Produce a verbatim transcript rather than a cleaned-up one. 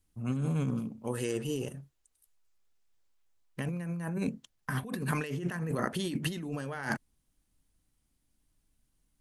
อืมโอเคพี่งั้นงั้นงั้นอ่ะพูดถึงทำเลที่ตั้งดีกว่าพี่พี่รู้ไหมว่า